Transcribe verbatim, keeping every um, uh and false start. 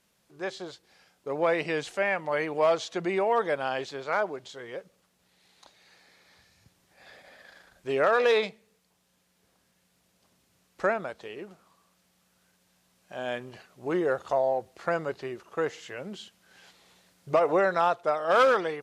This is the way his family was to be organized, as I would see it. The early primitive, and we are called primitive Christians, but we're not the early